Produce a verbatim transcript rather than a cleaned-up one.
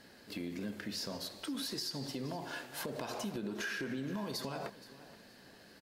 L'impuissance, tous ces sentiments font partie de notre cheminement, ils sont là.